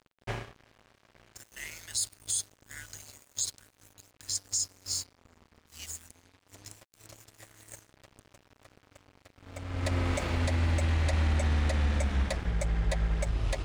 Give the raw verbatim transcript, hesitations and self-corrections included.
The name is most rarely used by local businesses, even in the Eagle area.